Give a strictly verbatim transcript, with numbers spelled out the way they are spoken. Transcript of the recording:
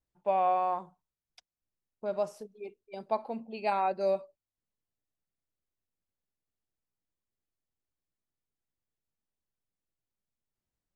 un po', come posso dirti, è un po' complicato.